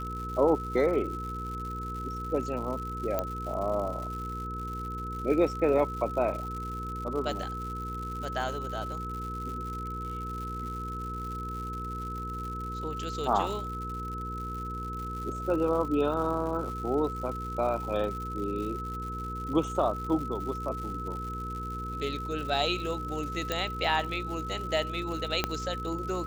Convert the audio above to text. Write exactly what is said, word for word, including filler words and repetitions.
Okay, इसका जवाब क्या था? मेरे को इसका जवाब पता है। पता बता बता दो बता दो सोचो सोचो। हाँ। इसका जवाब यार हो सकता है कि गुस्सा। थूक दो, गुस्सा थूक दो। बिल्कुल भाई, लोग बोलते तो हैं, प्यार में भी बोलते हैं, डर में भी बोलते हैं भाई गुस्सा थूक दो,